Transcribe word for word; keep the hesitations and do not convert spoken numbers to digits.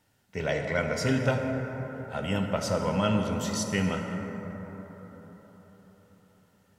de la Irlanda celta habían pasado a manos de un sistema